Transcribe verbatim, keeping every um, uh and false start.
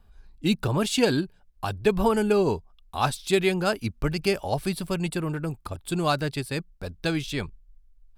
ఈ కమర్షియల్ అద్దె భవనంలో ఆశ్చర్యంగా ఇప్పటికే ఆఫీసు ఫర్నిచర్ ఉండటం ఖర్చును ఆదా చేసే పెద్ద విషయం.